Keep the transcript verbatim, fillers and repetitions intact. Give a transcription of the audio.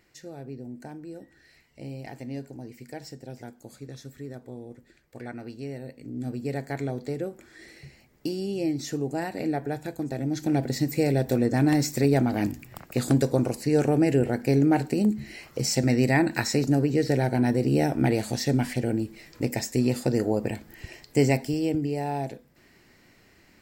Ha habido un cambio, eh, ha tenido que modificarse tras la acogida sufrida por, por la novillera, novillera Carla Otero, y en su lugar en la plaza contaremos con la presencia de la toledana Estrella Magán, que junto con Rocío Romero y Raquel Martín eh, se medirán a seis novillos de la ganadería María José Majeroni de Castillejo de Huebra. Desde aquí enviar